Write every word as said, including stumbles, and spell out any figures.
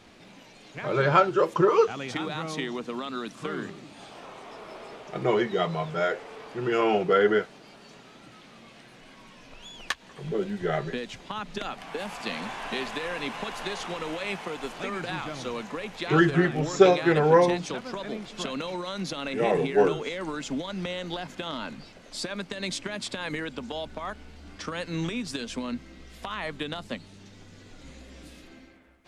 Alejandro Cruz. Two outs here with a runner at third. I know he got my back. Give me on, baby. I know you got me. Pitch popped up. Lifting is there, and he puts this one away for the third out. So a great job. Three people suck in a row. Potential trouble. So no runs on a hit here, no errors. One man left on. Seventh inning stretch time here at the ballpark. Trenton leads this one five to nothing.